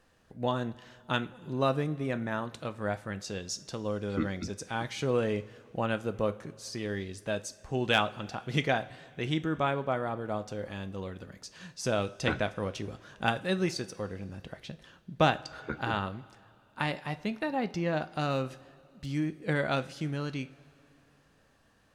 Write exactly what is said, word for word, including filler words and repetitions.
One, I'm loving the amount of references to Lord of the Rings. It's actually one of the book series that's pulled out on top. You got the Hebrew Bible by Robert Alter and the Lord of the Rings. So take that for what you will. Uh, at least it's ordered in that direction. But um, I, I think that idea of beauty or of humility